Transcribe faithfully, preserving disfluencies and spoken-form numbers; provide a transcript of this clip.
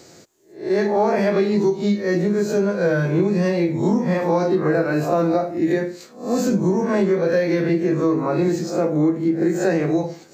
एक और है भाई जो कि एजुकेशन न्यूज है, एक ग्रुप है बहुत ही बड़ा राजस्थान का, ठीक है। उस ग्रुप में ये बताया गया भाई कि जो माध्यमिक शिक्षा बोर्ड की परीक्षा है वो